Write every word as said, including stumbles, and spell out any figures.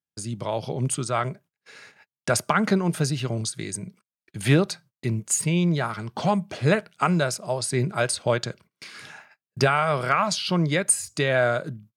sie brauche, um zu sagen, das Banken- und Versicherungswesen wird in zehn Jahren komplett anders aussehen als heute. Da rast schon jetzt der